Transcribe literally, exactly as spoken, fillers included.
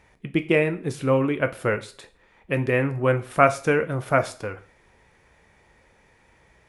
It began slowly at first, and then went faster and faster.